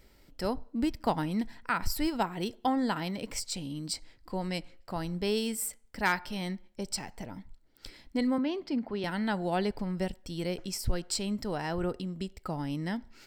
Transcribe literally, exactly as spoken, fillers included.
Bitcoin ha sui vari online exchange come Coinbase, Kraken, eccetera. Nel momento in cui Anna vuole convertire i suoi cento euro in Bitcoin,